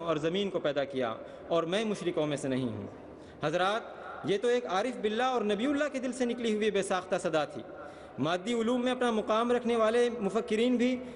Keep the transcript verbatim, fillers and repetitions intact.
और ज़मीन को पैदा किया और मैं मुशरिकों में से नहीं हूँ। हज़रात, ये तो एक आरिफ बिल्लाह और नबीउल्लाह के दिल से निकली हुई बेसाख्ता सदा थी। मादी उलूम में अपना मुकाम रखने वाले मुफक्किरीन भी